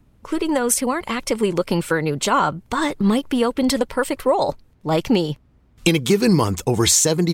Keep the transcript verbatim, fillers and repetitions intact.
including those who aren't actively looking for a new job, but might be open to the perfect role, like me. In a given month, over seventy